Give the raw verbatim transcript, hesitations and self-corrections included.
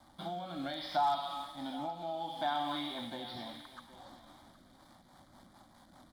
Born and raised up in a normal family in Beijing.